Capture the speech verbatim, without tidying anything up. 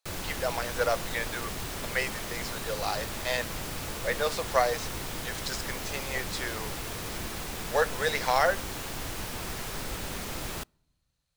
keep that mindset up, you're gonna do amazing things with your life. And by no surprise, you've just continued to work really hard